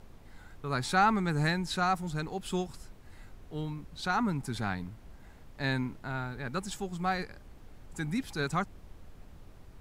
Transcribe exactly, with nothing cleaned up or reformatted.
Dat hij samen met hen 's avonds hen opzocht om samen te zijn. En uh, ja, dat is volgens mij ten diepste het hart